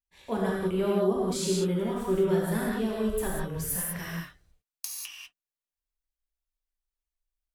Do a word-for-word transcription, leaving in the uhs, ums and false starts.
Ona kũrĩ ũguo, mũciĩ mũnene wa bũrũri wa Zambia wĩtagwo Lusaka.